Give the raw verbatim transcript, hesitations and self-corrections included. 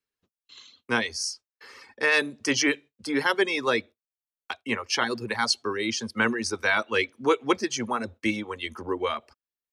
Nice. And did you do you have any like you know childhood aspirations, memories of that? Like, what what did you want to be when you grew up?